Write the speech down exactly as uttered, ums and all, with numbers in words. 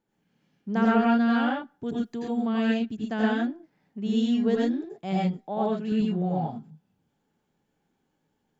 Narana Putumaipitan, Lee Wen, and Audrey Wong.